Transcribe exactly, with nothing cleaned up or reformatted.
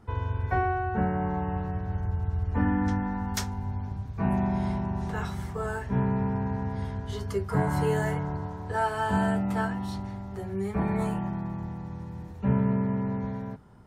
Parfois, je te confierai la tâche de m'aimer.